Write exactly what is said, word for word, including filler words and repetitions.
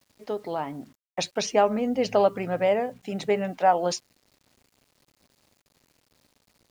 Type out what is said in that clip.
tot l'any, especialment des de la primavera fins ben entrat l'estiu.